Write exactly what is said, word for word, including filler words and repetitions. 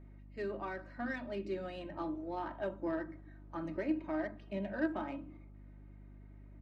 who are currently doing a lot of work on the Great Park in Irvine.